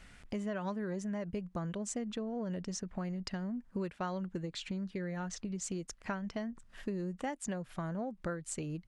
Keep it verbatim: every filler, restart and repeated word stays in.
Is that all there is in that big bundle, said Joel in a disappointed tone, who had followed with extreme curiosity to see its contents. Food, that's no fun, old birdseed.